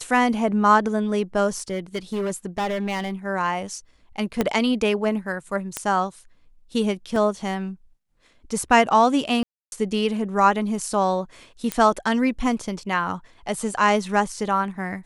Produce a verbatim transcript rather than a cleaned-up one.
friend had maudlinly boasted that he was the better man in her eyes, and could any day win her for himself, he had killed him. Despite all the anguish the deed had wrought in his soul, he felt unrepentant now as his eyes rested on her.